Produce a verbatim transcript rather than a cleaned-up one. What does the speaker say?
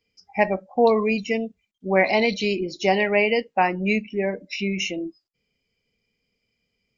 have a core region where energy is generated by nuclear fusion.